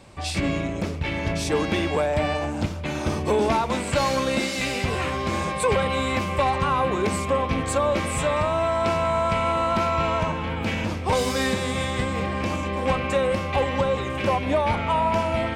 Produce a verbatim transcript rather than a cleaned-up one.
She showed me where. Oh, I was only twenty-four hours from Tulsa. Only one day away from your arms.